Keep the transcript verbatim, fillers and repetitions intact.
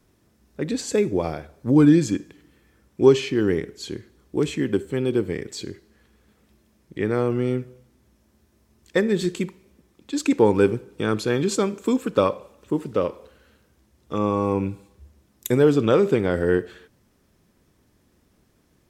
Like, just say why. What is it? What's your answer? What's your definitive answer? You know what I mean? And then just keep, just keep on living. You know what I'm saying? Just some food for thought. Food for thought. Um, and there was another thing I heard.